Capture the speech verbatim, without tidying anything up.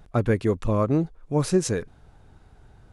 I beg your pardon, what is it?